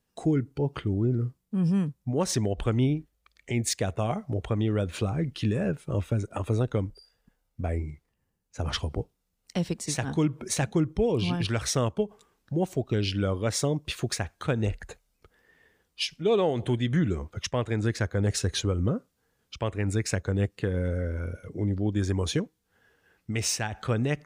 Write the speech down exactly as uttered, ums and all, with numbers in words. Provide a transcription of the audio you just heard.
coule pas, Chloé, là. Mm-hmm. Moi, c'est mon premier indicateur, mon premier red flag qui lève en, fais, en faisant comme, ben, ça marchera pas. Effectivement. Ça coule, ça coule pas, je, ouais. je le ressens pas. Moi, il faut que je le ressente, puis il faut que ça connecte. Je, là, là, on est au début, là. Fait que je suis pas en train de dire que ça connecte sexuellement. Je suis pas en train de dire que ça connecte euh, au niveau des émotions. Mais ça connecte